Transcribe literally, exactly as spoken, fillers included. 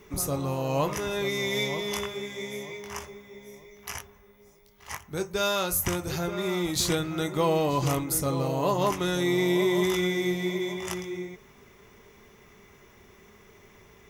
سلامي به دستت همیشه نگاهم سلامي